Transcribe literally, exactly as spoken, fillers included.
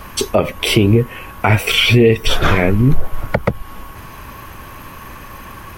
of King Athelstan.